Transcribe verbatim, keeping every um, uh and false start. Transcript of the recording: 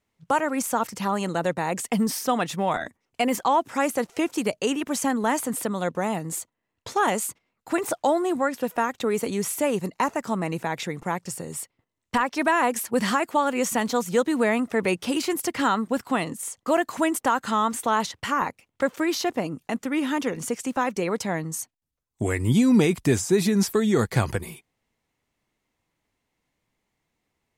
buttery soft Italian leather bags, and so much more. And is all priced at fifty to eighty percent less than similar brands. Plus, Quince only works with factories that use safe and ethical manufacturing practices. Pack your bags with high-quality essentials you'll be wearing for vacations to come with Quince. Go to quince.com slash pack for free shipping and three sixty-five day returns. When you make decisions for your company,